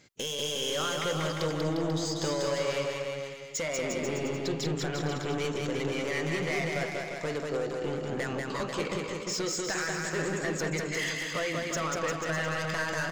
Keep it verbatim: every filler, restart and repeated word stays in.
e ho anche molto gusto e cioè tutti mi fanno complimenti per le mie grandi idee, poi dopo abbiamo anche sostanze, nel senso che poi insomma per fare una casa